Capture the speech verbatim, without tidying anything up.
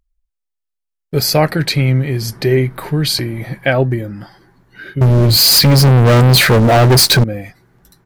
The soccer team is De Courcey Albion, whose season runs from August to May.